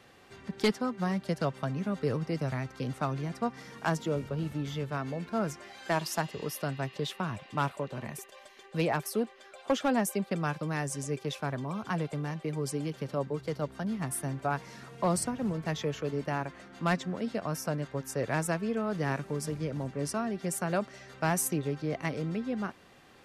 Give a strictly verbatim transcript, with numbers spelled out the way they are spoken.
کتاب و کتابخوانی را به عهده دارد که این فعالیت‌ها از جایگاهی ویژه و ممتاز در سطح استان و کشور برخوردار است. وی افزود: خوشحال هستیم که مردم عزیز کشور ما علاقه‌مند به حوزه کتاب و کتابخوانی هستند و آثار منتشر شده در مجموعه آستان قدس رضوی را در حوزه امام رضا علیه السلام و سیره ائمه